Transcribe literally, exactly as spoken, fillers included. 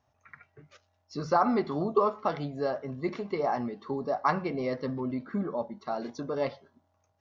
Zusammen mit Rudolf Pariser entwickelte er eine Methode, angenäherte Molekülorbitale zu berechnen.